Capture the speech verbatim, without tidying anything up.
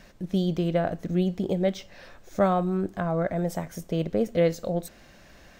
the data, read the image from our M S Access database. It is also